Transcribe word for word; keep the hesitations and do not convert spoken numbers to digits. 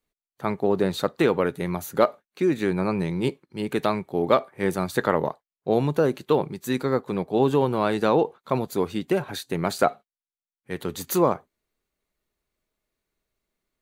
炭鉱電車って呼ばれていますが、きゅうじゅうななねんに三池炭鉱が閉山してからは、大牟田駅と三井化学の工場の間を貨物を引いて走っていました。えっと、実は、